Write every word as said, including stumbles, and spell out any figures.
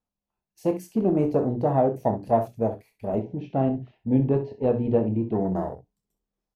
Sechs Kilometer unterhalb vom Kraftwerk Greifenstein mündet er wieder in die Donau.